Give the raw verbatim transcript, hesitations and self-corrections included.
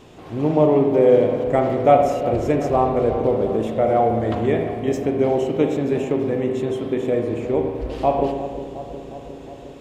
Numărul de candidați prezenți la ambele probe, deci care au o medie, este de o sută cincizeci și opt de mii cinci sute șaizeci și opt, apropo